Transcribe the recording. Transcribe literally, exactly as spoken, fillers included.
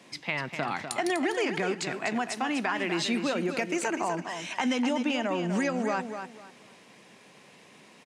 pants are. And they're really a go-to. And what's funny about it is you will. You'll get these at home, and then you'll be in a real rush